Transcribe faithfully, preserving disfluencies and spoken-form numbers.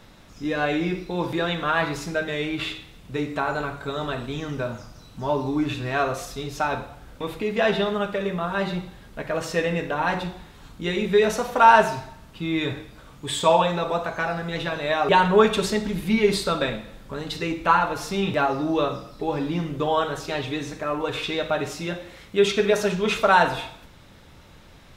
E aí, pô, vi uma imagem assim da minha ex deitada na cama, linda, mó luz nela, assim, sabe? Eu fiquei viajando naquela imagem, naquela serenidade, e aí veio essa frase, que o sol ainda bota a cara na minha janela. E à noite eu sempre via isso também. Quando a gente deitava assim, e a lua, pô, lindona, assim, às vezes aquela lua cheia aparecia, e eu escrevi essas duas frases.